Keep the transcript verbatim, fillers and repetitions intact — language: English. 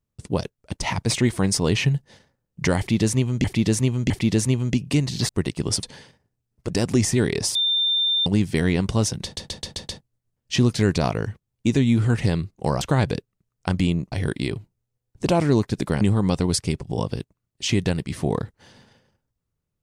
with what, a tapestry for insulation? Drafty doesn't even Drafty doesn't even Drafty doesn't even begin to just ridiculous, but deadly serious, only very unpleasant. She looked at her daughter. Either you hurt him or I'll describe it. I mean, I hurt you. The daughter looked at the ground, knew her mother was capable of it. She had done it before.